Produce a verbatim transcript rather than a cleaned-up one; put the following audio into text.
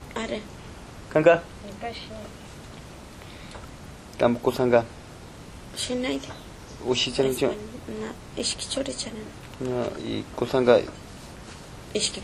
آره. کنگا؟ کم کوسانگا. شنیدی؟ وشی چنین چون؟ نه، اشکی چوری چنین. نه، کوسانگا. اشکی